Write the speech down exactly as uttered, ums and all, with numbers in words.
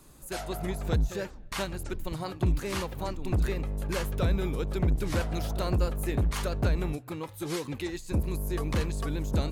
Etwas mies vercheckt, kleines Bit von Hand umdrehen auf Hand umdrehen. Lässt deine Leute mit dem Rap nur Standard sehen. Statt deine Mucke noch zu hören, geh ich ins Museum, denn ich will im Stand